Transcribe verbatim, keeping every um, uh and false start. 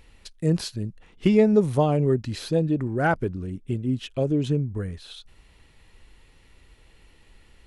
Instant, he and the vine were descended rapidly in each other's embrace.